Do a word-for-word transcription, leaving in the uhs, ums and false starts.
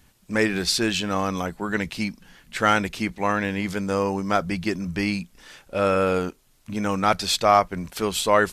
made a decision on, like, we're going to keep trying to keep learning, even though we might be getting beat, uh, you know, not to stop and feel sorry